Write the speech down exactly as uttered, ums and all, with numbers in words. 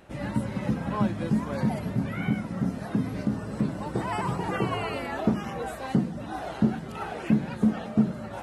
Probably this way.